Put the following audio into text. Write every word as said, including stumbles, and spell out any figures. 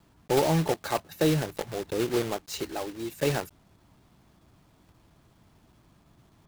保安局及飛行服務隊會密切留意飛行